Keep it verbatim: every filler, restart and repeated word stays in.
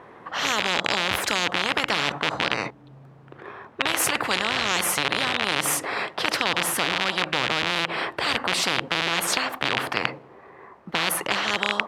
هوا آفتابی به در بخوره. مثل کلاه حصیری هم نیست که تابستان‌های بارانی در گوشه به مصرف بیفته. وضع هوا